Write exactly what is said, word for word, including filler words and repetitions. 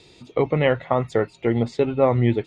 open-air concerts during the Citadel Music